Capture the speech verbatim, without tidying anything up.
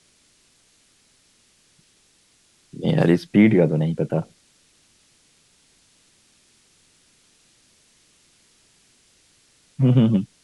यार स्पीड का तो नहीं पता।